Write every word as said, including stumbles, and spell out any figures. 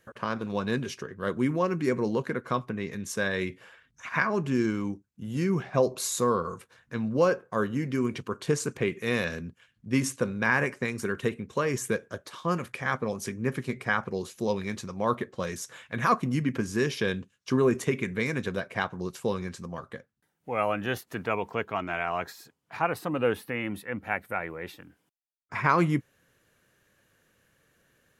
time in one industry, right? We want to be able to look at a company and say, how do you help serve, and what are you doing to participate in these thematic things that are taking place, that a ton of capital and significant capital is flowing into the marketplace, and how can you be positioned to really take advantage of that capital that's flowing into the market? Well, and just to double click on that, Alex, how do some of those themes impact valuation? How you